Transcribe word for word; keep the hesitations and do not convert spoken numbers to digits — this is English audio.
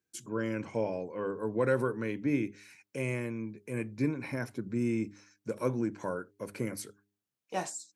grand haul or, or whatever it may be. And, and it didn't have to be the ugly part of cancer. Yes.